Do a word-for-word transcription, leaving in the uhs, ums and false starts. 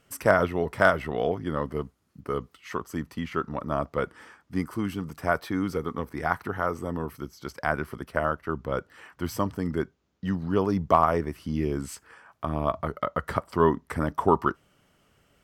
casual, casual, you know, the the short sleeve T-shirt and whatnot, but the inclusion of the tattoos, I don't know if the actor has them or if it's just added for the character, but there's something that you really buy that he is uh, a, a cutthroat kind of corporate